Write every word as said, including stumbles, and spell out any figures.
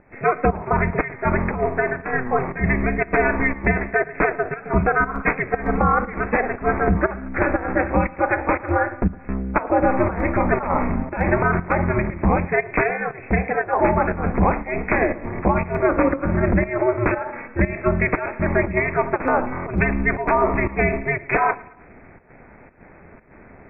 Und wenn sie woraus sich denkt,